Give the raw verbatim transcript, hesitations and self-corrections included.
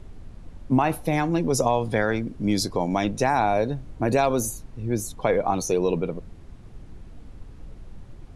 My family was all very musical. My dad, my dad was, he was quite honestly a little bit of a